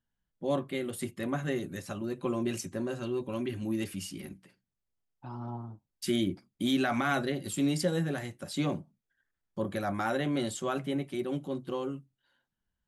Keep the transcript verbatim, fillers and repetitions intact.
porque los sistemas de, de salud de Colombia, el sistema de salud de Colombia es muy deficiente. Ah, Sí, y la madre, eso inicia desde la gestación, porque la madre mensual tiene que ir a un control